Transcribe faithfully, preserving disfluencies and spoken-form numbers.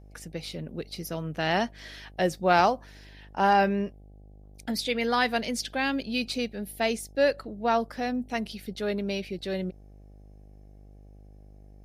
exhibition, which is on there as well. Um, I'm streaming live on Instagram, YouTube and Facebook. Welcome. Thank you for joining me if you're joining me